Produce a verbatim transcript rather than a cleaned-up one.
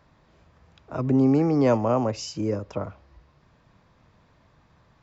обними меня мама siatria